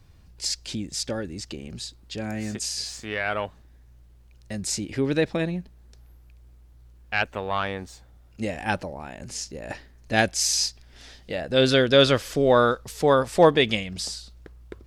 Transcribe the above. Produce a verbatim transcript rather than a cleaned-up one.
key start these games. Giants, Se- Seattle, and see who were they playing again? At the Lions. Yeah, at the Lions. Yeah, that's yeah. Those are those are four four four big games.